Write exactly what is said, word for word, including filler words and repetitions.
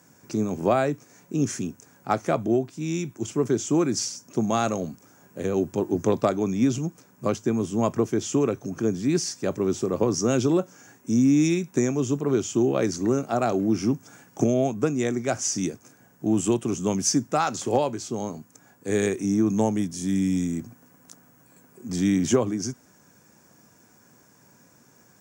quem não vai, enfim. Acabou que os professores tomaram é, o, o protagonismo. Nós temos uma professora com candice, que é a professora Rosângela, e temos o professor Aislan Araújo com Daniele Garcia. Os outros nomes citados, Robson é, e o nome de, de Jorlise